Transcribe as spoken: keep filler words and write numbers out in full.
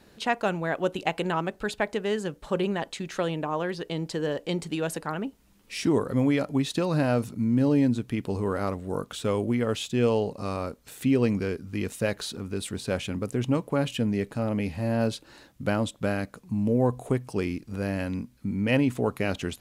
check on where what the economic perspective is of putting that two trillion dollars into the into the U S economy? Sure. I mean, we we still have millions of people who are out of work, so we are still uh, feeling the the effects of this recession. But there's no question the economy has bounced back more quickly than many forecasters